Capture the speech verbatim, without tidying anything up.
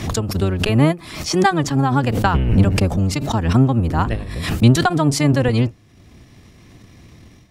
점 구도를 깨는 신당을 창당하겠다 이렇게 공식화를 한 겁니다. 네. 민주당 정치인들은 일